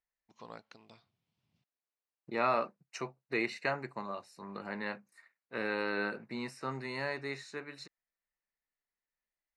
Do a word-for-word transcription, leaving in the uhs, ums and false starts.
bu konu hakkında? Ya çok değişken bir konu aslında. Hani e, bir insanın dünyayı değiştirebileceği